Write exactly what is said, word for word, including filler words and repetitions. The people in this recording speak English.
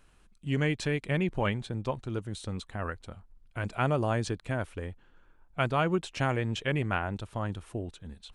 You may take any point in Doctor Livingstone's character and analyze it carefully, and I would challenge any man to find a fault in it.